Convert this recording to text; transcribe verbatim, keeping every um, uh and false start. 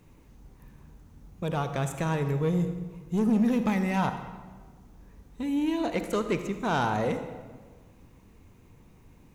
มาดากัสการ์เลยนะเว้ยเฮ้ยกูยังไม่เคยไปเลยอ่ะเฮ้ยเอ็กโซติกชิบหาย